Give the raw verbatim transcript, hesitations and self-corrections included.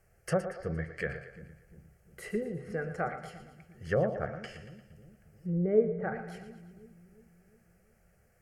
Tack så mycket. Tusen tack. Ja, tack. Nej, tack.